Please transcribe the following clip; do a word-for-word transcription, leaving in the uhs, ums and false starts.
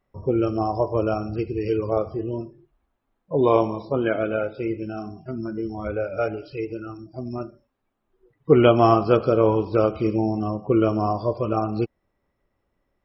وكلما غفل عن ذكره الغافلون. اللهم صل على سيدنا محمد وعلى آل سيدنا محمد كلما ذكره الذاكرون وكلما غفل عن ذكره.